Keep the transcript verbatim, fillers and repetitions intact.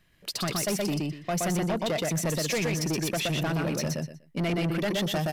type safety by sending objects instead of strings to the expression evaluator, enabling credential theft